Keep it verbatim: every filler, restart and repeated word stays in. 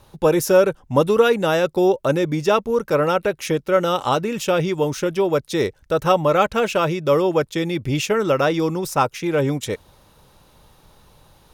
પરિસર મદુરાઈ નાયકો અને બીજાપુર કર્ણાટક ક્ષેત્રના આદિલ શાહી વંશજો વચ્ચે તથા મરાઠા શાહી દળો વચ્ચેની ભીષણ લડાઈઓનું સાક્ષી રહ્યું છે.